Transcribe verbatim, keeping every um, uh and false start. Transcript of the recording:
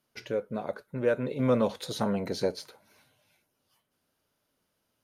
Die zerstörten Akten werden immer noch zusammengesetzt.